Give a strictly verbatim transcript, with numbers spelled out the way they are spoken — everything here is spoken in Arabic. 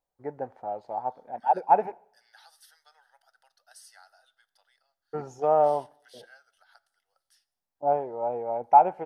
جدا. فصراحه يعني عارف عارف اللي حاطط فين بالون الرابعه دي برضو قاسيه على قلبي بطريقه بالظبط. مش قادر لحد دلوقتي. ايوه ايوه انت عارف